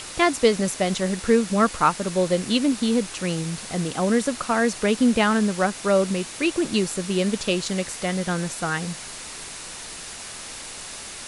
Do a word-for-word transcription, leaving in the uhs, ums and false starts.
Dad's business venture had proved more profitable than even he had dreamed, and the owners of cars breaking down in the rough road made frequent use of the invitation extended on the sign.